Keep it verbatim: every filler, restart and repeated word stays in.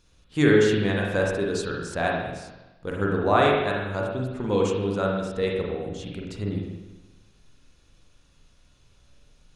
Here she manifested a certain sadness, but her delight at her husband's promotion was unmistakable, and she continued.